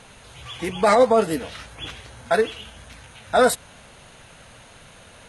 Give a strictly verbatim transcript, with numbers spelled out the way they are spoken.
තිබ්බහම පරදිනවා. හරි? අර